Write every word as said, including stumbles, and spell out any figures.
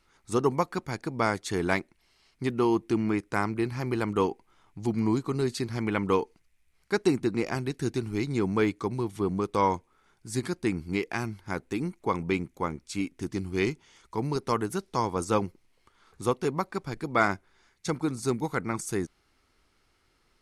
gió Đông Bắc cấp hai, cấp ba, trời lạnh, nhiệt độ từ mười tám đến hai mươi lăm độ, vùng núi có nơi trên hai mươi lăm độ. Các tỉnh từ Nghệ An đến Thừa Thiên Huế nhiều mây, có mưa vừa mưa to. Riêng các tỉnh Nghệ An, Hà Tĩnh, Quảng Bình, Quảng Trị, Thừa Thiên Huế có mưa to đến rất to và dông. Gió Tây Bắc cấp hai, cấp ba, trong cơn dông có khả năng xảy